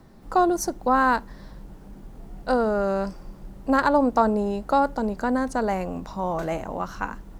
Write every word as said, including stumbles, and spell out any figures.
ก็รู้สึกว่าเอ่อณอารมณ์ตอนนี้ก็ตอนนี้ก็น่าจะแรงพอแล้วอะค่ะ